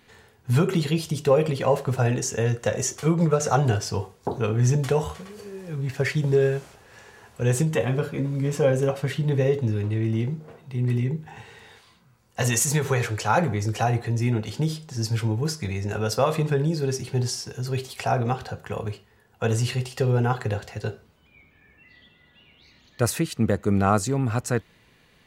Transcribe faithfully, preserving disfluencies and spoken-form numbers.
wirklich richtig deutlich aufgefallen ist, äh, da ist irgendwas anders so. Also wir sind doch irgendwie verschiedene, oder sind da einfach in gewisser Weise doch verschiedene Welten, so in denen wir leben, in denen wir leben. Also es ist mir vorher schon klar gewesen, klar, die können sehen und ich nicht, das ist mir schon bewusst gewesen, aber es war auf jeden Fall nie so, dass ich mir das so richtig klar gemacht habe, glaube ich, oder dass ich richtig darüber nachgedacht hätte. Das Fichtenberg-Gymnasium hat seit